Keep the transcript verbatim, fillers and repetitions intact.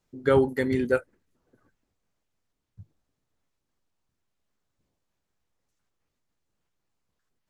الجو الجميل ده.